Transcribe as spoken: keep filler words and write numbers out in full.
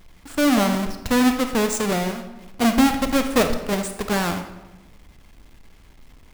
For a moment turned her face away, and beat with her foot against the ground.